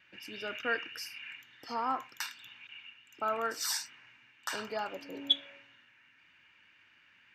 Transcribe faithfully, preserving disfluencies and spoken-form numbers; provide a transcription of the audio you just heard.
Let's use our perks. Pop, Fireworks, and Gravitate.